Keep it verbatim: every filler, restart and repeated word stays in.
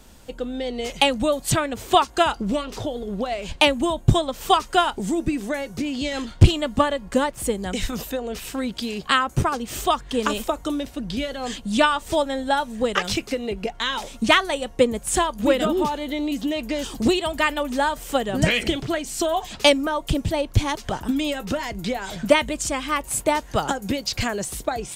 Take a minute and we'll turn the fuck up. One call away and we'll pull the fuck up. Ruby red B M, peanut butter guts in them. If I'm feeling freaky, I'll probably fuck in it. I fuck them and forget them. Y'all fall in love with them. I kick a nigga out. Y'all lay up in the tub with them. We go harder than these niggas. We don't got no love for them. Lex can play salt and Mo can play pepper. Me a bad gal. That bitch a hot stepper. A bitch kinda spicy.